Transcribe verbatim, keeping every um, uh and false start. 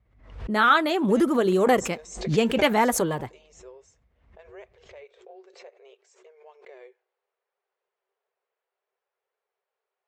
நானே முதுகு வலியோட இருக்கேன், என்கிட்ட வேலை சொல்லாத.